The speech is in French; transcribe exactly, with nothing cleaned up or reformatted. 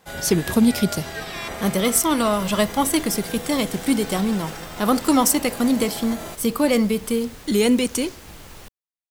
C'est le premier critère. Intéressant, Laure. J'aurais pensé que ce critère était plus déterminant. Avant de commencer ta chronique, Delphine, c'est quoi les N B T ? Les N B T ?